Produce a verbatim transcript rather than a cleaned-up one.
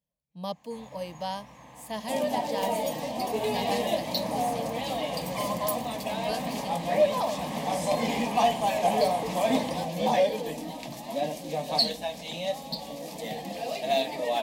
ꯃꯄꯨꯡ ꯑꯣꯏꯕ ꯁꯍꯔ ꯃꯆꯥꯁꯤꯡ, ꯁꯍꯔ ꯑꯆꯧꯕꯁꯤꯡ ꯑꯃꯁꯨꯡ ꯈꯨꯡꯒꯪꯁꯤꯡ